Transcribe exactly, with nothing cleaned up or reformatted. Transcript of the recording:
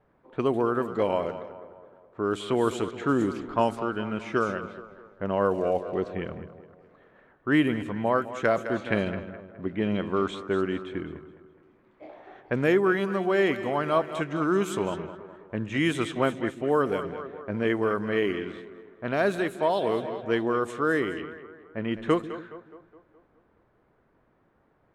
to the Word of God for a source of truth, comfort, and assurance in our walk with Him. Reading from Mark chapter ten, beginning at verse thirty-two. And they were in the way going up to Jerusalem, and Jesus went before them, and they were amazed. And as they followed, they were afraid. And he took